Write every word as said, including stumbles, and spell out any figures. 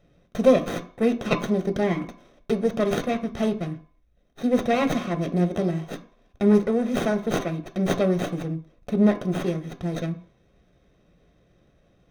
To this, great Captain of the Guard, it was but a scrap of paper. He was glad to have it, nevertheless, and with all his self-restraint and stoicism could not conceal his pleasure.